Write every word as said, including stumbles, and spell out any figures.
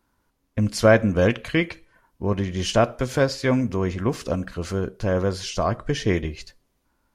Im Zweiten Weltkrieg wurde die Stadtbefestigung durch Luftangriffe teilweise stark beschädigt.